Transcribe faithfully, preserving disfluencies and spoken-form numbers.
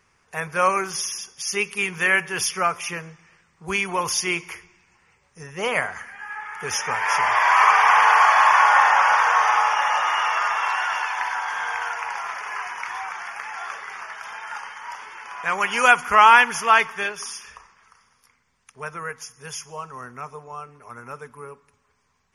and those seeking their destruction, we will seek their destruction. Now, when you have crimes like this, whether it's this one or another one on another group,